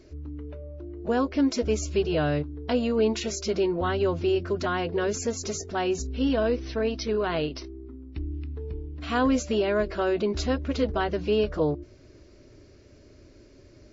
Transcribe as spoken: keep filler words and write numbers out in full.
Welcome to this video. Are you interested in why your vehicle diagnosis displays P zero three two eight? How is the error code interpreted by the vehicle?